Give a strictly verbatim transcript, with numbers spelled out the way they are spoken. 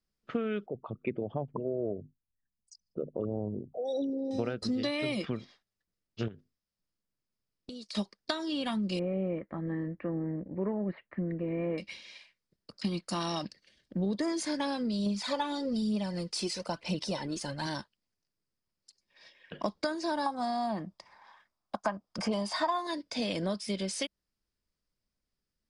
풀 것 같기도 하고, 어, 뭐라 오, 해야 되지? 좀 근데 불, 음, 이 적당이란 게 나는 좀 물어보고 싶은 게, 그러니까 모든 사람이 사랑이라는 지수가 백이 아니잖아. 어떤 사람은 약간 그 사랑한테 에너지를 쓸